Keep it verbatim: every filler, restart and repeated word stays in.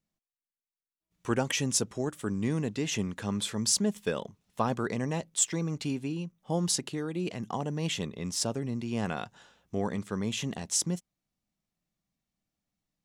Production support for Noon Edition comes from Smithville, fiber internet, streaming T V, home security, and automation in southern Indiana. More information at Smith.